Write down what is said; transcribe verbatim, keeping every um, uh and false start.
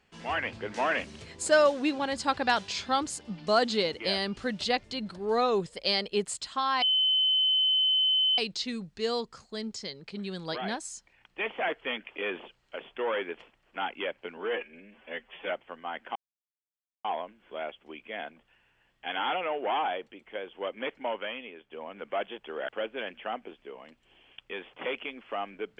Morning. Good morning. So we want to talk about Trump's budget yeah. and projected growth, and it's tied to Bill Clinton. Can you enlighten right. us? This, I think, is a story that's not yet been written, except for my columns last weekend. And I don't know why, because what Mick Mulvaney is doing, the budget director, President Trump is doing, is taking from the